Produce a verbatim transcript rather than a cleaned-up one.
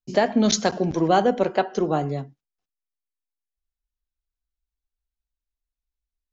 La toxicitat no està comprovada per cap troballa.